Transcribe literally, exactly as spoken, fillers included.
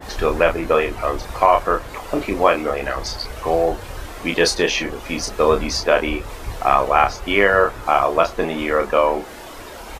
to eleven billion pounds of copper, twenty-one million ounces of gold. We just issued a feasibility study uh, last year, uh, less than a year ago,